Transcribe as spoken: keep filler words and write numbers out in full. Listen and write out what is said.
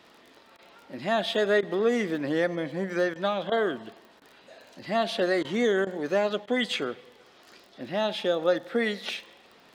And how shall they believe in him whom they've not heard? And how shall they hear without a preacher? And how shall they preach